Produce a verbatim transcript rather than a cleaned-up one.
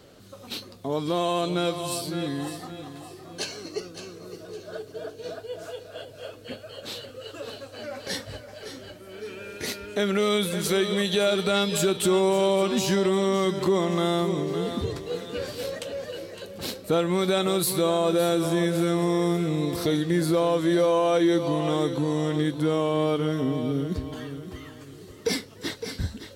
على نفسي امروز فکر می‌کردم چطور شروع کنم. فرمودن استاد عزیزمون خیلی زاویه‌های گوناگونی داره.